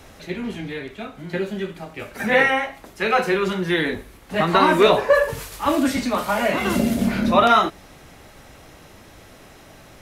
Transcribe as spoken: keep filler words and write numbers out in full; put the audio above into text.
재료를 준비해야겠죠? 음. 재료 손질부터 할게요. 네. 제가 재료 손질 네, 담당이고요. 아무도 씻지 마, 다 해. 저랑